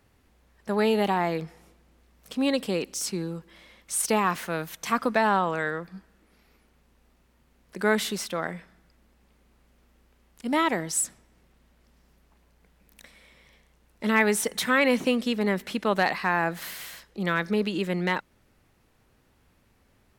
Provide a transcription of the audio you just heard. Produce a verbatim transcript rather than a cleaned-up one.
The way that I communicate to staff of Taco Bell or the grocery store. It matters. And I was trying to think even of people that have, you know, I've maybe even met